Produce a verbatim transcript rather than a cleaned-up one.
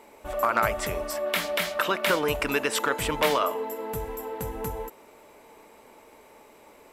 on iTunes. Click the link in the description below.